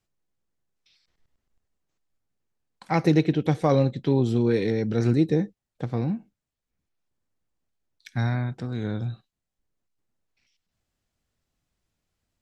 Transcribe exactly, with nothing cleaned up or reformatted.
A telha que tu tá falando que tu usou é, é Brasilite, é? Tá falando? Ah, tô ligado.